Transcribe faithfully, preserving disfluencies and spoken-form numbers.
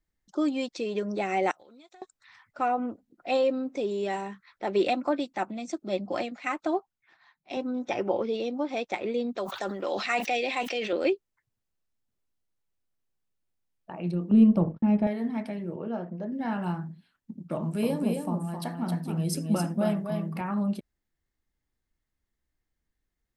Cứ duy trì đường dài là ổn nhất á. Không, em thì, à, tại vì em có đi tập nên sức bền của em khá tốt. Em chạy bộ thì em có thể chạy liên tục tầm độ hai cây đến hai cây rưỡi. Chạy được liên tục hai cây đến hai cây rưỡi là tính ra là trộm vía một phần là chắc là chị nghĩ sức bền của em của em cao hơn chị.